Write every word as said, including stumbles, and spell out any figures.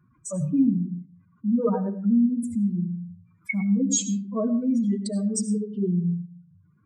For him, you are a green field, from which he always returns with gain.